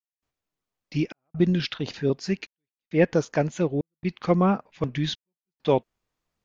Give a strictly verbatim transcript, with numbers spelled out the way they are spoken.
Die A vierzig durchquert das ganze Ruhrgebiet von Duisburg bis Dortmund.